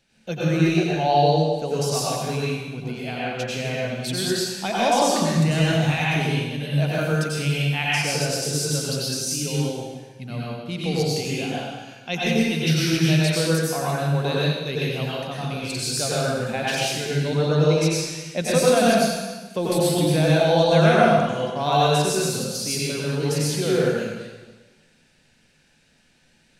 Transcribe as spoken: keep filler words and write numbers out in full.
agree at all philosophically with the average Java users. I also condemn hacking in an effort to gain access to systems that steal, you know, people's data. I think intrusion experts are important. They can help companies discover and patch security vulnerabilities. And sometimes folks will do that all on their own. They'll prod at systems, see if they're really secure.